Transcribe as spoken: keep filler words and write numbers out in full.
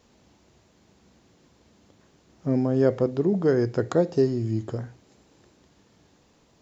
а моя подруга это катя и вика